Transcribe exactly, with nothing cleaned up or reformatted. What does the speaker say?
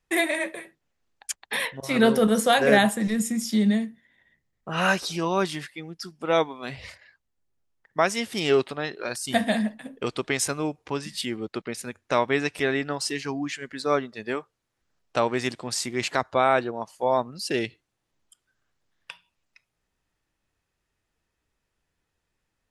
Tirou Mano, toda a sua sério. graça de assistir, né? Ai, que ódio, fiquei muito brabo, velho. Mas enfim, eu tô na, assim, eu tô pensando positivo. Eu tô pensando que talvez aquele ali não seja o último episódio, entendeu? Talvez ele consiga escapar de alguma forma, não sei.